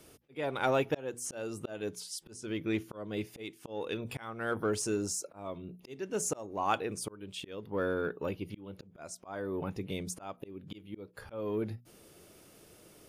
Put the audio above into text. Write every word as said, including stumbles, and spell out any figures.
Again, I like that it says that it's specifically from a fateful encounter versus um, they did this a lot in Sword and Shield, where like if you went to Best Buy or we went to GameStop, they would give you a code